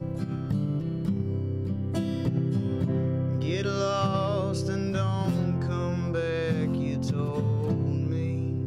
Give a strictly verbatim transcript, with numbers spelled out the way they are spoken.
Get lost and don't come back, you told me.